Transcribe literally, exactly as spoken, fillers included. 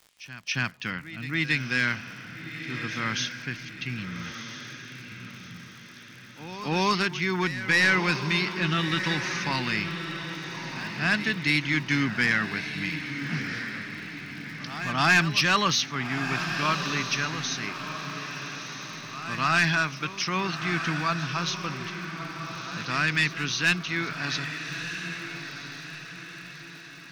chapter, and reading there to the verse fifteen. Oh, that you would bear with me in a little folly. And indeed you do bear with me. But I am jealous for you with godly jealousy. But I have betrothed you to one husband, that I may present you as a